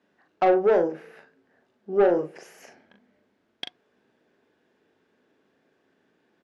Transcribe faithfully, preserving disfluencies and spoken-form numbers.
A wolf, wolves.